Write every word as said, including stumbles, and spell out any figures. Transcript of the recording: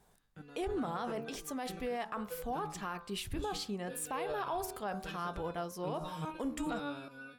immer, wenn ich zum Beispiel am Vortag die Spülmaschine zweimal ausgeräumt habe oder so und du